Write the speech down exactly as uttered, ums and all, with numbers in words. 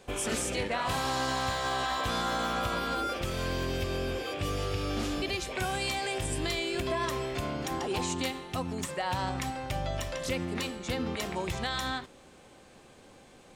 cestě dál. Když projeli jsme Utah a ještě o kus dál, řek mi, že mě možná